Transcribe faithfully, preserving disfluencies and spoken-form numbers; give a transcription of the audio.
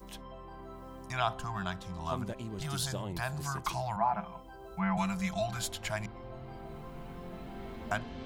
In October nineteen eleven, he was, he was in Denver, Colorado, where one of the oldest Chinese...